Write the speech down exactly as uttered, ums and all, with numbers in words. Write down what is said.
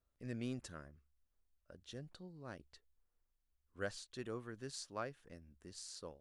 In the meantime, a gentle light rested over this life and this soul.